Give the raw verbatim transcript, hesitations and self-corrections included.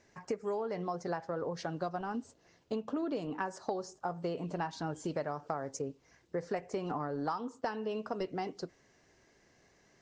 active role in multilateral ocean governance, including as host of the International Seabed Authority, reflecting our long-standing commitment to